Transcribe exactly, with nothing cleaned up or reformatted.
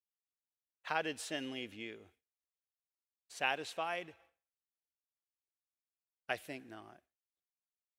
How did sin leave you? Satisfied? I think not.